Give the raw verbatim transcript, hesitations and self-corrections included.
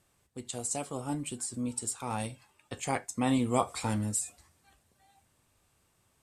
which are several hundreds of meters high, attract many rock climbers.